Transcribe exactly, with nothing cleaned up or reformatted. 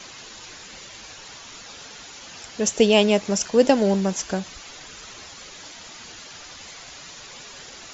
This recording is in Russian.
расстояние от москвы до мурманска